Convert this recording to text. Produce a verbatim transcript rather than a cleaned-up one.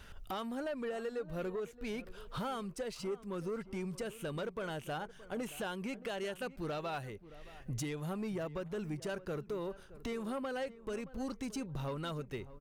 आम्हाला मिळालेले भरघोस पीक हा आमच्या शेतमजूर टीमच्या समर्पणाचा आणि सांघिक कार्याचा पुरावा आहे. जेव्हा मी याबद्दल विचार करतो तेव्हा मला एक परिपूर्तीची भावना होते.